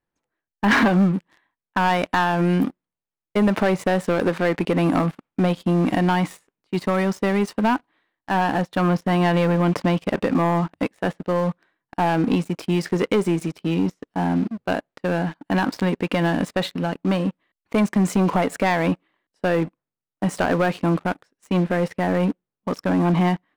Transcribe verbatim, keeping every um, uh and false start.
Um, I am in the process, or at the very beginning, of making a nice tutorial series for that. Uh, as John was saying earlier, we want to make it a bit more accessible, um, easy to use, because it is easy to use, um, but to a, an absolute beginner, especially like me, things can seem quite scary. So I started working on Crux. It seemed very scary. What's going on here?